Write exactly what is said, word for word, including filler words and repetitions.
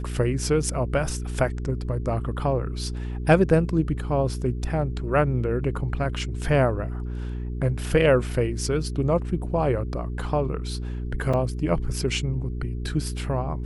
faces are best affected by darker colors, evidently because they tend to render the complexion fairer, and fair faces do not require dark colors, because the opposition would be too strong.